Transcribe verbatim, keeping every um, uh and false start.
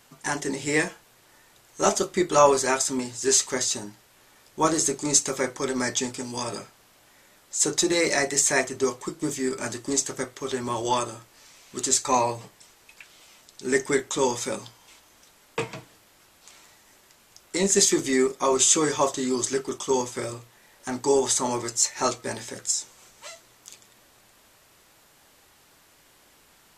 Anthony here. Lots of people always ask me this question: what is the green stuff I put in my drinking water? So today I decided to do a quick review on the green stuff I put in my water, which is called liquid chlorophyll. In this review I will show you how to use liquid chlorophyll and go over some of its health benefits.